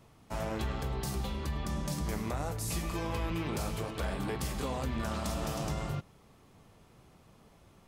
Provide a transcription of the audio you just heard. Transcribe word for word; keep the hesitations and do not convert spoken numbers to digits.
Mi ammazzi con la tua pelle di donna.